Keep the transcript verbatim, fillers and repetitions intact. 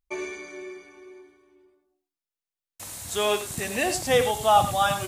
So in this tabletop line,